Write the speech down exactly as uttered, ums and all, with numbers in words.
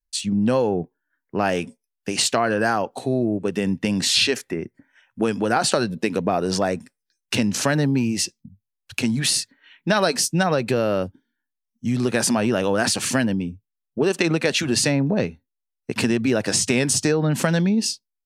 you know, like they started out cool, but then things shifted. When what I started to think about is like, can frenemies, can you, not like, not like uh, you look at somebody, you're like, oh, that's a frenemy. What if they look at you the same way? Could it be like a standstill in frenemies?